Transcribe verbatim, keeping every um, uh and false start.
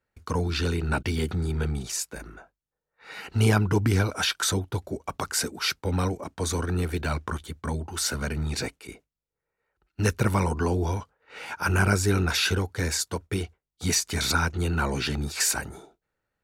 kroužily nad jedním místem. Niam doběhl až k soutoku a pak se už pomalu a pozorně vydal proti proudu severní řeky. Netrvalo dlouho a narazil na široké stopy jistě řádně naložených saní.